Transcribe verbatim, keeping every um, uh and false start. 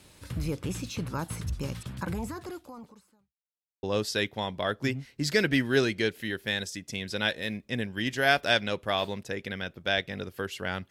две тысячи двадцать пять. Организаторы конкурса. Below Saquon Barkley, mm-hmm. he's going to be really good for your fantasy teams. And I and, and in redraft, I have no problem taking him at the back end of the first round.